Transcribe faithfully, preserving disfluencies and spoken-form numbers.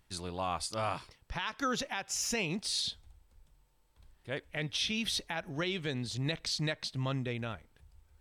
easily lost. Ugh. Packers at Saints. Okay. And Chiefs at Ravens next next Monday night.